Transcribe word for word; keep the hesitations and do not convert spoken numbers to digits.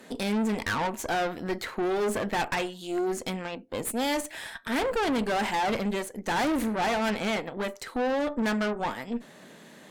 ins and outs of the tools that I use in my business, I'm going to go ahead and just dive right on in with tool number one.